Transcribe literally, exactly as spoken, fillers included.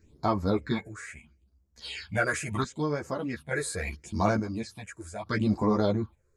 a velké uši. Na naší broskolové farmě v Palisade, malém městečku v západním Kolorádu,